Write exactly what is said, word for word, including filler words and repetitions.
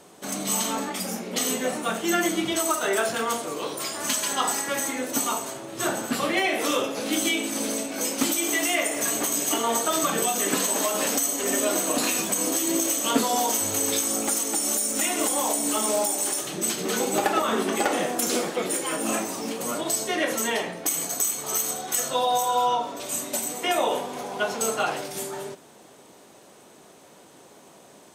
ですか、左利きの方いらっしゃいます？あ、左利きですか。じゃあとりあえず利き利き手であのタンバリバッテンとかバッテンしてみてください。あの弦をあの奥側に向けてそしてですね、えっと手を出してください。